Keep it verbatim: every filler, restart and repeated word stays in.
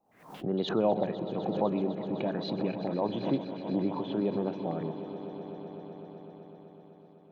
Nelle sue opere si preoccupò di identificare siti archeologici e di ricostruirne la storia.